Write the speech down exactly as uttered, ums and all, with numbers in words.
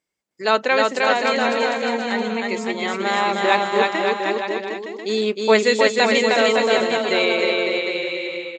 La otra vez estaba viendo un anime que se llama Black Butler y pues ese también de